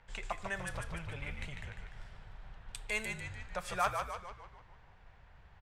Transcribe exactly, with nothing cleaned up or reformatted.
कि अपने मुस्तक़बिल के लिए ठीक है। इन तफसीलात